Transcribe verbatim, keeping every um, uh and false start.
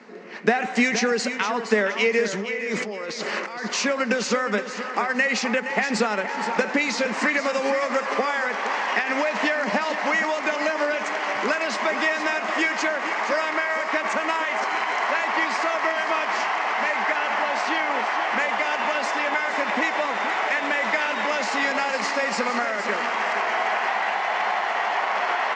That future is out there. It is waiting for us. Our children deserve it. Our nation depends on it. The peace and freedom of the world require it. And with your help, we will deliver it. Let us begin that future for America tonight. Thank you so very much. May God bless you. May God bless the American people. And may God bless the United States of America.